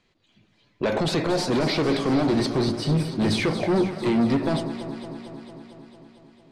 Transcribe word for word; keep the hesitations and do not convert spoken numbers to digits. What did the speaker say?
La conséquence est l'enchevêtrement des dispositifs, les surcoûts et une dépense